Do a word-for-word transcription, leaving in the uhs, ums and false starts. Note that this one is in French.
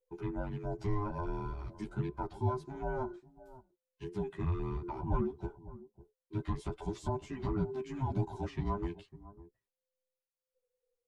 complément alimentaire, euh, décollait pas trop à ce moment-là. Et donc, euh, bah, voilà, quoi. Donc elle se retrouve sans thune, à l'autre bout du monde, accrochée d'un mec.